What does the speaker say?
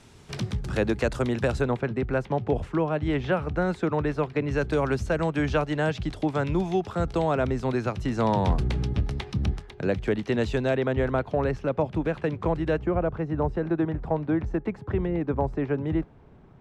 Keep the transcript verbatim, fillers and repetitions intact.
Près de quatre mille personnes ont fait le déplacement pour Floralier Jardin. Selon les organisateurs, le salon du jardinage qui trouve un nouveau printemps à la Maison des Artisans. L'actualité nationale, Emmanuel Macron laisse la porte ouverte à une candidature à la présidentielle de deux mille trente-deux. Il s'est exprimé devant ces jeunes militants.